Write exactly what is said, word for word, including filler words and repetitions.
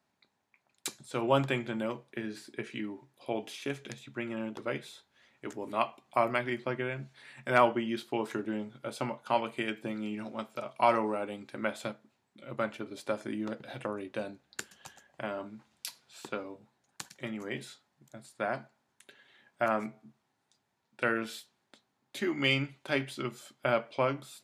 So one thing to note is if you hold shift as you bring in a device, it will not automatically plug it in, and that will be useful if you're doing a somewhat complicated thing and you don't want the auto routing to mess up a bunch of the stuff that you had already done. Um, so anyways, that's that. Um, there's two main types of uh, plugs